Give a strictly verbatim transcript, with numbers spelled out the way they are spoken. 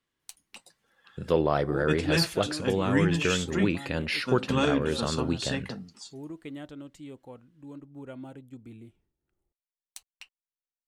The library has flexible hours during the week and shortened hours on the weekend. Uhuru Kenyatta notiyo kod duond bura mar Jubilee.